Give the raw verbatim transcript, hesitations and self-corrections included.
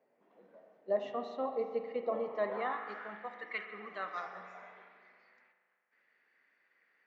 La chanson est écrite en italien et comporte quelques mots d'arabe.